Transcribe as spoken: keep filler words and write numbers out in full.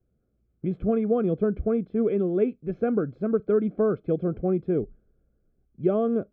He's twenty-one. He'll turn twenty-two in late December, December thirty-first. He'll turn twenty-two. Young